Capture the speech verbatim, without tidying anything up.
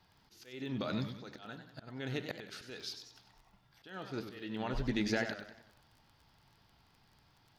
fade in button, click on it, and I'm going to hit edit for this. Generally for the fade in, you want it to be the exact